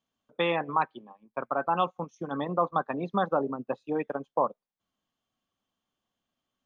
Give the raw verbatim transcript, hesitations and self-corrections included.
en màquina, interpretant el funcionament dels mecanismes d'alimentació i transport.